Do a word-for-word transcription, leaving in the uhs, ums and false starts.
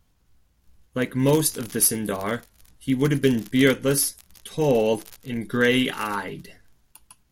Like most of the Sindar, he would have been beardless, tall, and grey-eyed.